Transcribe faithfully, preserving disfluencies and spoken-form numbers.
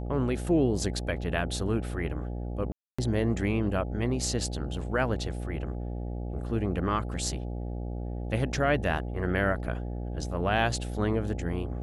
Only fools expected absolute freedom, but wise men dreamed up many systems of relative freedom, including democracy. They had tried that in America as the last fling of the dream.